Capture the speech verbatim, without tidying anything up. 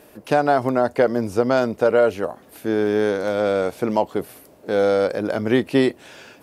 كان هناك من زمان تراجع في في الموقف الأمريكي